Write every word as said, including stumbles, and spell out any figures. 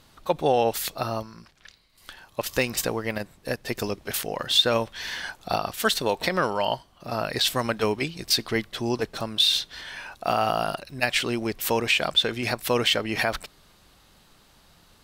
a couple of um, of things that we're going to uh, take a look before. So uh, first of all, Camera Raw uh, is from Adobe. It's a great tool that comes uh, naturally with Photoshop. So if you have Photoshop, you have